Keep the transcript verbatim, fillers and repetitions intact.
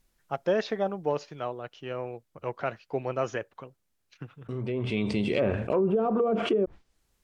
Até chegar no boss final lá, que é o, é o cara que comanda as épocas. Entendi, entendi. É, o Diablo eu acho que é